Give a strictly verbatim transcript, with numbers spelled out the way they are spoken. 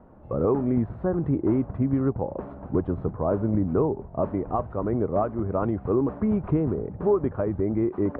but only seventy-eight T V reports, which is surprisingly low. अपनी upcoming Raju Hirani film पीके में वो दिखाई देंगे एक